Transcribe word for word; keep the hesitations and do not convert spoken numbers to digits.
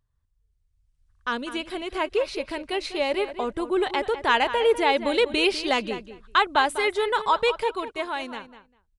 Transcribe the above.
আমি যেখানে থাকি সেখানকার শেয়ারের অটোগুলো এত তাড়াতাড়ি যায় বলে বেশ লাগে, আর বাসের জন্য অপেক্ষা করতে হয় না।